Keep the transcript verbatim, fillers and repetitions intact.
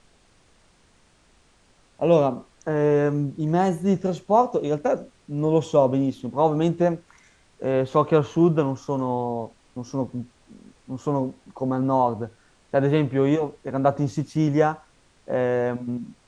Allora, ehm, i mezzi di trasporto in realtà non lo so benissimo, però ovviamente eh, so che al sud non sono, non sono, non sono come al nord. Cioè, ad esempio, io ero andato in Sicilia, ehm,